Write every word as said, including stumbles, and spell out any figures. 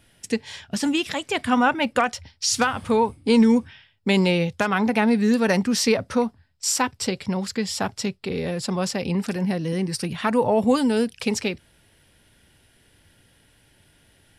og som vi ikke rigtig er kommet op med et godt svar på endnu. Men øh, der er mange, der gerne vil vide, hvordan du ser på Zaptec, norske Zaptec, øh, som også er inden for den her ladeindustri. Har du overhovedet noget kendskab?